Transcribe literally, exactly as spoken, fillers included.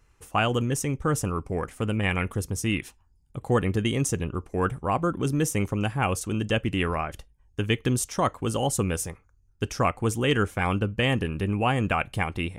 filed a missing person report for the man on Christmas Eve. According to the incident report, Robert was missing from the house when the deputy arrived. The victim's truck was also missing. The truck was later found abandoned in Wyandotte County